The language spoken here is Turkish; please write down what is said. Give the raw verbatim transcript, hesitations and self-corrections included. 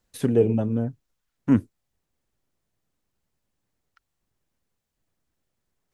Türlerinden mi? Hı.